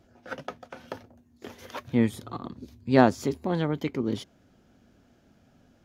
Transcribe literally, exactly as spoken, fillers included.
Here's, um, yeah, six points of articulation.